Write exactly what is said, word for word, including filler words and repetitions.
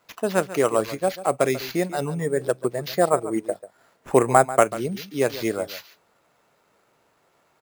Les arqueològiques apareixien en un nivell de potència reduïda, format per llims i argiles.